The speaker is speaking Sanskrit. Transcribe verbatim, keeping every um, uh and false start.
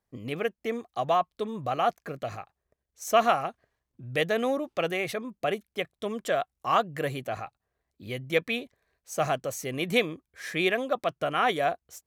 निवृत्तिम् अवाप्तुं बलात्कृतः, सः बेदनूरुप्रदेशं परित्यक्तुं च आग्रहितः, यद्यपि सः तस्य निधिं श्रीरङ्गपत्तनाय